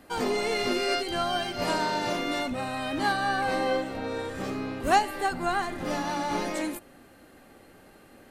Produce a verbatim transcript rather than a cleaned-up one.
Questa guarda